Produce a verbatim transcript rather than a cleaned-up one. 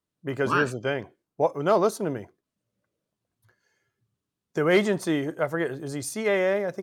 Because here's Why? the thing. Well, no, listen to me. The agency, I forget, is he C A A? I think